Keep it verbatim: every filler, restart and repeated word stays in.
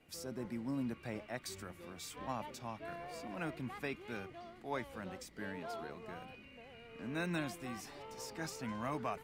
said they'd be willing to pay extra for a suave talker, someone who can fake the boyfriend experience real good. And then there's these disgusting robot